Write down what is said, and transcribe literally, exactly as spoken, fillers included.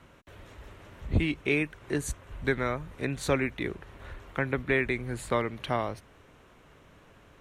He ate his dinner in solitude, contemplating his solemn task.